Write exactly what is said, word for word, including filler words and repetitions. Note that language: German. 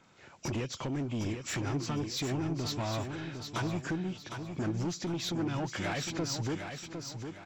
Und jetzt kommen die Finanzsanktionen, das war angekündigt, man wusste nicht so genau, greift das, wird